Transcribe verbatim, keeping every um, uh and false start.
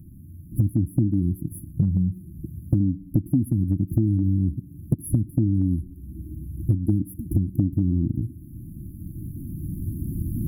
something symbiosis. Mm-hmm. And the two sides of the coin are exceptionally against constant humanity.